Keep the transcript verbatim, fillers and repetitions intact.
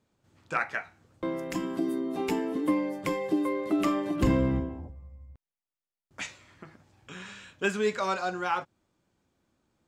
Taca! This week on Unwrapped.